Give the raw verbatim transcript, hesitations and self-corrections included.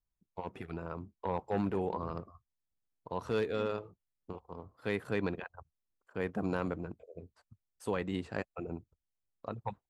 อ๋อผิวน้ำอ๋อก้มดูอ๋ออ๋อเคยเอออ๋อเคยเคยเหมือนกันครับเคยดำน้ำแบบนั้นเออสวยดีใช่ตอนนั้นตอนผม